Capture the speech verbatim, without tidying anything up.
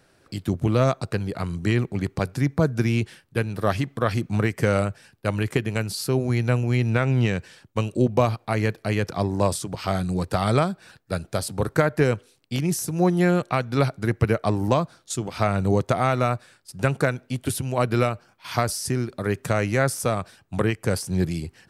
Itu pula akan diambil oleh padri-padri dan rahib-rahib mereka, dan mereka dengan sewenang-wenangnya mengubah ayat-ayat Allah Subhanahu wa taala lantas berkata, ini semuanya adalah daripada Allah Subhanahu wa taala, sedangkan itu semua adalah hasil rekayasa mereka sendiri.